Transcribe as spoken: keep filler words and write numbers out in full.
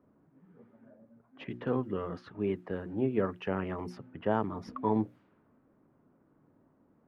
She toddlers with the New York Giants pajamas on.